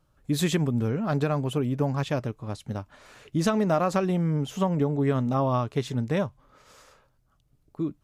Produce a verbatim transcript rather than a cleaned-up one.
있으신 분들 안전한 곳으로 이동하셔야 될 것 같습니다. 이상민 나라살림 수석연구위원 나와 계시는데요. 그